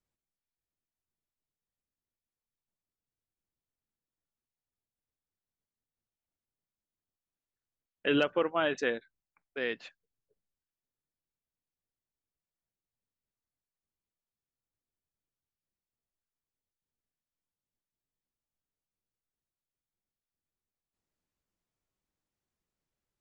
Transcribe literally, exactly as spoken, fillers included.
Es la forma de ser, de hecho.